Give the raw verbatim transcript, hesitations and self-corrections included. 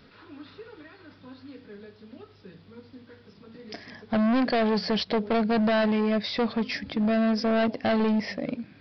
А мне кажется, что прогадали. Я все хочу тебя называть Алисой.